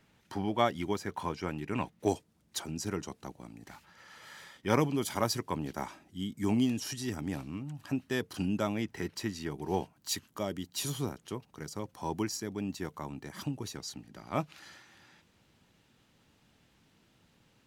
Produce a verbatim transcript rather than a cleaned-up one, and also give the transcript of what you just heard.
부부가 이곳에 거주한 일은 없고 전세를 줬다고 합니다. 여러분도 잘 아실 겁니다. 이 용인 수지하면 한때 분당의 대체 지역으로 집값이 치솟았죠. 그래서 버블 세븐 지역 가운데 한 곳이었습니다.